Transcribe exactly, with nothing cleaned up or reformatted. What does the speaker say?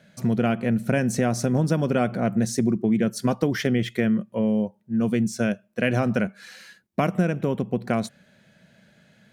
Modrák and Friends. Já jsem Honza Modrák a dnes si budu povídat s Matoušem Ježkem o novince Threat Hunter. Partnerem tohoto podcastu